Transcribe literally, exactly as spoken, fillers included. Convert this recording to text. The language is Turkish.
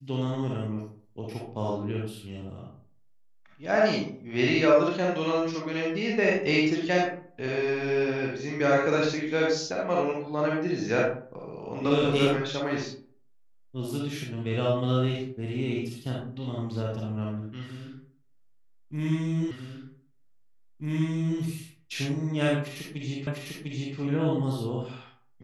Donanım önemli. O çok pahalı biliyor musun ya? Yani veriyi alırken donanım çok önemli değil de eğitirken eee, bizim bir arkadaşta güzel bir sistem var, onu kullanabiliriz ya. Onda Yo, problem e yaşamayız. hızlı düşündüm. Veri almada değil. Veriyi eğitirken donanım zaten önemli. Hı hı. Hmm, Hı hı. hmm, Çin yani küçük bir G P, küçük bir G P U ile olmaz o.